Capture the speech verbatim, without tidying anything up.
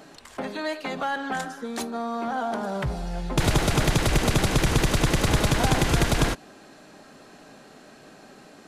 If you make a bad man sing, oh.